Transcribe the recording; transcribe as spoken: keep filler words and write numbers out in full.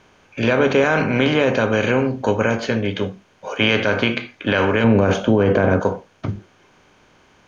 Hilabetean mila eta berrehun kobratzen ditu, horietatik laurehun gastuetarako.